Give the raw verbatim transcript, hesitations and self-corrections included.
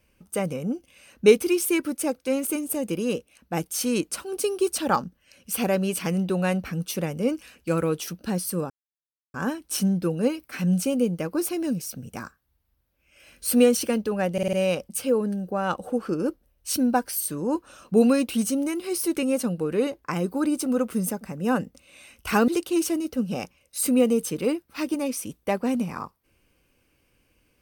자는 매트리스에 부착된 센서들이 마치 청진기처럼 사람이 자는 동안 방출하는 여러 주파수와 진동을 감지해낸다고 설명했습니다. 수면 시간 동안의 체온과 호흡, 심박수, 몸을 뒤집는 횟수 등의 정보를 알고리즘으로 분석하면 다음 애플리케이션을 통해 수면의 질을 확인할 수 있다고 하네요.